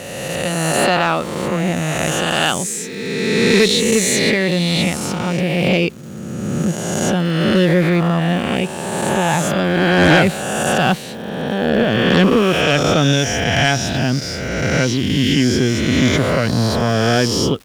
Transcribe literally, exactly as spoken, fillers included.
set out for him else, which is shared in Chance on hate some every moment, like the last moment of life stuff. Effects on this past tense as it uses the future part.